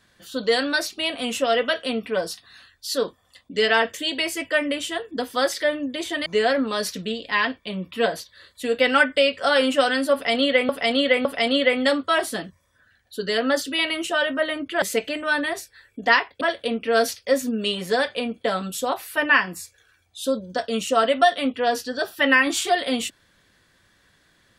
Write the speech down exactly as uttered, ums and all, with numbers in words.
So there must be an insurable interest. So there are three basic conditions. The first condition is there must be an interest. So you cannot take a insurance of any rent of any rent of any random person. So there must be an insurable interest. The second one is that interest is measured in terms of finance. So the insurable interest is a financial insurance.